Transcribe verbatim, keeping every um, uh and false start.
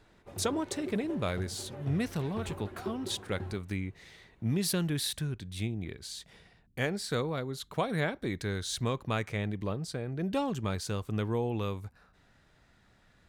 somewhat taken in by this mythological construct of the misunderstood genius. And so I was quite happy to smoke my candy blunts and indulge myself in the role of